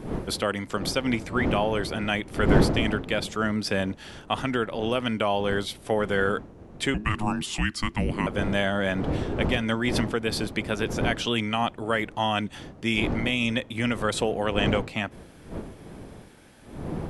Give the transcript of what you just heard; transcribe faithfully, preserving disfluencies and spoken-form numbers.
starting from seventy-three dollars a night for their standard guest rooms and one hundred eleven dollars for their two bedroom suites that they'll have in there. And again, the reason for this is because it's actually not right on the main Universal Orlando campus.